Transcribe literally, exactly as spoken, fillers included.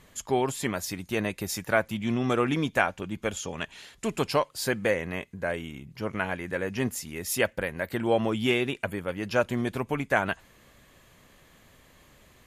scorsi, ma si ritiene che si tratti di un numero limitato di persone. Tutto ciò sebbene dai giornali e dalle agenzie si apprenda che l'uomo ieri aveva viaggiato in metropolitana